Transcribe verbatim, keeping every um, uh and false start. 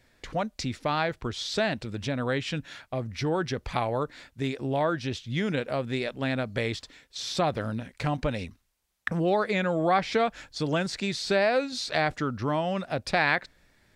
twenty-five percent of the generation of Georgia Power, the largest unit of the Atlanta-based Southern Company. War in Russia, Zelensky says, after drone attacks.